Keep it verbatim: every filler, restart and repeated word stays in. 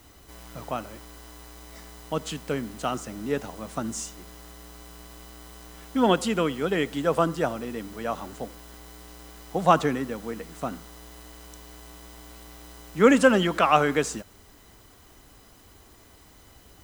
乖女，我絕對唔贊成呢一頭嘅婚事，因為我知道如果你哋結咗婚之後，你哋唔會有幸福，好快脆你就會離婚。如果你真係要嫁去嘅時候，